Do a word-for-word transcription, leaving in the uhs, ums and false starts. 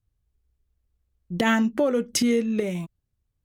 Dan polo tye leng